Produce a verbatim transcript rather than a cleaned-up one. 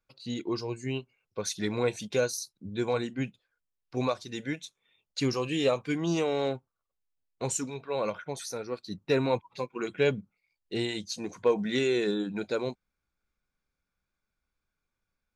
qui aujourd'hui, parce qu'il est moins efficace devant les buts pour marquer des buts, qui aujourd'hui est un peu mis en, en second plan. Alors je pense que c'est un joueur qui est tellement important pour le club et qu'il ne faut pas oublier, euh, notamment